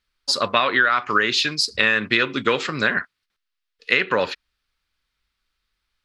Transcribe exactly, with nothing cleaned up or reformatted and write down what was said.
about your operations and be able to go from there. April.